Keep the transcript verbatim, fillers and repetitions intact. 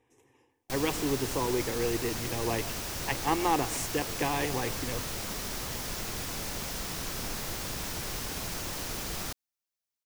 I wrestled with this all week, I really did, you know, like, I, I'm not a step guy, like, you know,